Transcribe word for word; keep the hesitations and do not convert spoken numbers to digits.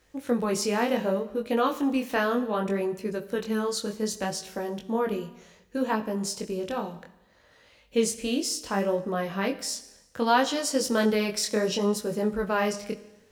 from Boise, Idaho, who can often be found wandering through the foothills with his best friend Morty, who happens to be a dog. His piece, titled My Hikes, collages his Monday excursions with improvised